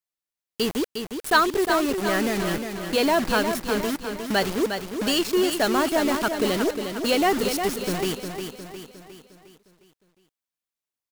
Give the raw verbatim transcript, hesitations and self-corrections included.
ఇది ఇది సాంప్రదాయ జ్ఞానాన్ని ఎలా భావిస్తుంది మరియు దేశీయ సమాజాల హక్కులను ఎలా దృష్టిస్తుంది.